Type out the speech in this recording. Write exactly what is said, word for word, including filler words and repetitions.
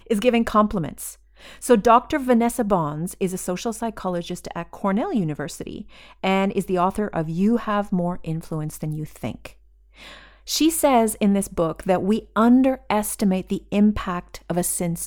is giving compliments. So Doctor Vanessa Bohns is a social psychologist at Cornell University and is the author of You Have More Influence Than You Think. She says in this book that we underestimate the impact of a sense